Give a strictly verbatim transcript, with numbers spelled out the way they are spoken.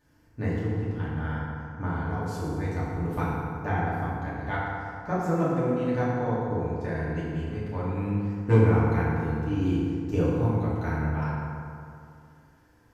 ในช่วงที่ผ่านมามาเล่าสู่ให้กับคุณผู้ฟังได้รับฟังกันนะครับครับสำหรับในวันนี้นะครับก็คงจะหลีกหนีไม่พ้นเรื่องราวการเมืองที่เกี่ยวข้องกับการระบาด